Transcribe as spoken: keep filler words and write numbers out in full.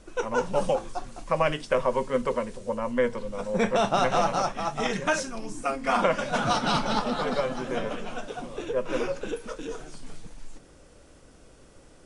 あのたまに来た羽生君とかにここ何メートルなのとか東のおっさんかそういう感じでやってます。